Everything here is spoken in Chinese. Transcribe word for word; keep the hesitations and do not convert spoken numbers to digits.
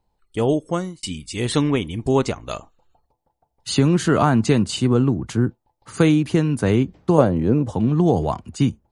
由欢喜杰生为您播讲的刑事案件奇闻录之飞天贼段云鹏落网记